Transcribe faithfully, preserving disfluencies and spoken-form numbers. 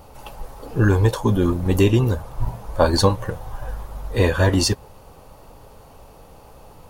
Le métro de Medellín, par exemple, est réalisé